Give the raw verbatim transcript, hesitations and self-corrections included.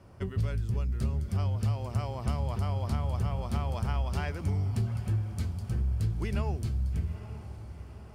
Everybody's wondering how, how, how, how, how, how, how, how, how high the moon. We know